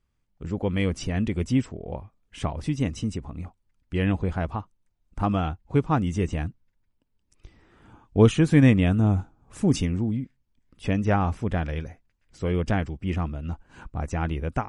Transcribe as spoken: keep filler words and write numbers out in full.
如果没有钱这个基础，少去见亲戚朋友，别人会害怕，他们会怕你借钱。我十岁那年呢，父亲入狱，全家负债累累，所有债主逼上门呢，把家里的大